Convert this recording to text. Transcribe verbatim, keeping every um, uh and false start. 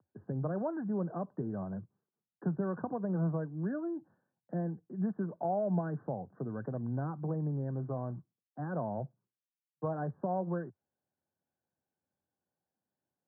this thing, but I wanted to do an update on it because there were a couple of things I was like, really? And this is all my fault, for the record. I'm not blaming Amazon at all, but I saw where